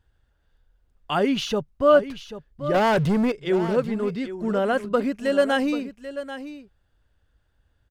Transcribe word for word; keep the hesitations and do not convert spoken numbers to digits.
आईशपथ! याआधी मी एवढं विनोदी कुणालाच बघितलेलं नाही.